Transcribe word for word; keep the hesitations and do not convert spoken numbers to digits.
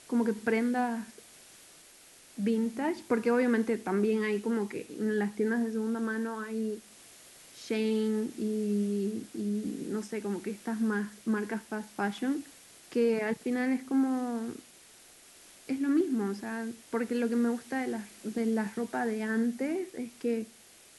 como que prendas vintage, porque obviamente también hay como que en las tiendas de segunda mano hay Shane y, y no sé, como que estas más marcas fast fashion, que al final es como, es lo mismo, o sea, porque lo que me gusta de la, de la ropa de antes es que